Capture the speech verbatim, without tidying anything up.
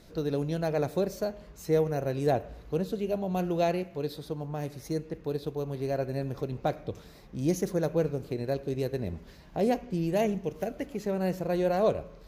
de la unión haga la fuerza sea una realidad. Con eso llegamos a más lugares, por eso somos más eficientes, por eso podemos llegar a tener mejor impacto. Y ese fue el acuerdo en general que hoy día tenemos. Hay actividades importantes que se van a desarrollar ahora.